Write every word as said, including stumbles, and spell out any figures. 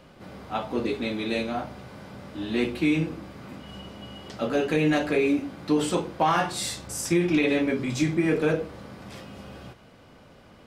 आपको देखने मिलेगा, लेकिन अगर कहीं ना कहीं दो सौ पाँच सीट लेने में बीजेपी अगर